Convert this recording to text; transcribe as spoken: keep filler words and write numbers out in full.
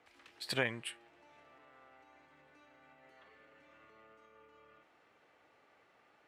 Strange.